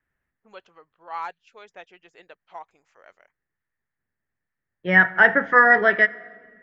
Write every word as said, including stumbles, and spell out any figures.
too much of a broad choice that you just end up talking forever. Yeah, I prefer like a